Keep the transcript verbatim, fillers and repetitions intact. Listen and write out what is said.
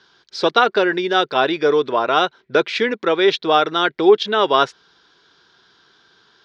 સતાકર્ણીના કારીગરો દ્વારા દક્ષિણ પ્રવેશદ્વારના ટોચના વાસ્ત